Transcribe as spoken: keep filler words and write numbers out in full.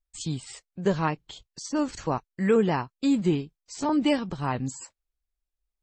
six. Drac, sauve-toi, Lola, idée, Sanderbrams.